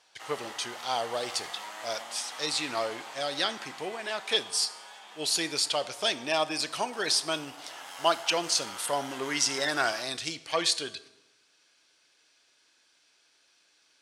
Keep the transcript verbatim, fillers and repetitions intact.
equivalent to R rated. But as you know, our young people and our kids will see this type of thing. Now, there's a Congressman, Mike Johnson from Louisiana, and he posted